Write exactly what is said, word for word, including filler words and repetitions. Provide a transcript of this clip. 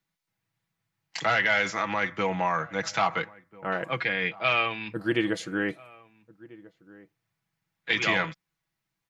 All right, guys. I'm like Bill Maher. Next topic. All right. Okay. Um, agree to disagree. Um, agree to disagree. A T Ms.